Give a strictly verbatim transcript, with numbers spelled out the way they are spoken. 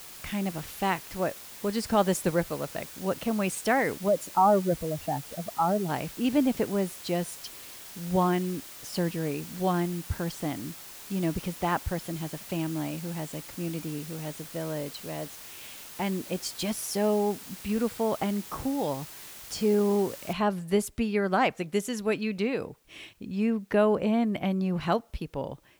kind of effect? What we'll just call this the ripple effect. What can we start? What's our ripple effect of our life? Even if it was just one surgery, one person, you know, because that person has a family, who has a community, who has a village, who has, and it's just so beautiful and cool to have this be your life. Like, this is what you do. You go in and you help people.